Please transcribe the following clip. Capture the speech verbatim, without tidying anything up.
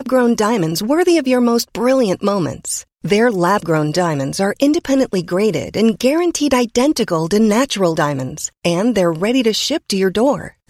lab-grown diamonds worthy of your most brilliant moments. Their lab-grown diamonds are independently graded and guaranteed identical to natural diamonds, and they're ready to ship to your door.